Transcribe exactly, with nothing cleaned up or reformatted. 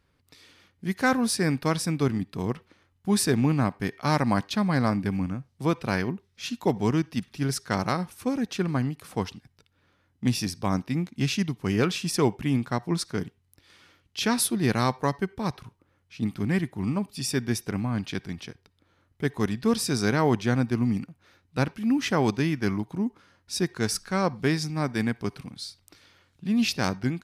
Vicarul se întoarse în dormitor, puse mâna pe arma cea mai la îndemână, vătraiul, și coborâ tiptil scara fără cel mai mic foșnet. missis Bunting ieși după el și se opri în capul scării. Ceasul era aproape patru și întunericul nopții se destrăma încet încet. Pe coridor se zărea o geană de lumină, dar prin ușa odăii de lucru se căsca bezna de nepătruns. Liniștea adâncă